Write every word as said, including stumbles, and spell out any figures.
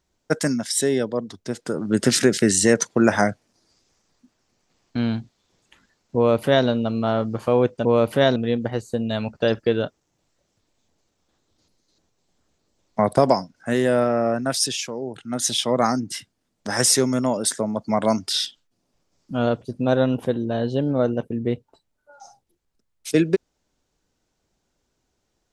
النفسية برضو بتفت- بتفرق في الذات وكل حاجة. امم هو فعلا لما بفوت هو فعلا تمرين بحس ان مكتئب كده. اه طبعا، هي نفس الشعور نفس الشعور عندي. بحس يومي ناقص لو ما اتمرنتش. آه، بتتمرن في الجيم ولا في البيت؟ في البيت.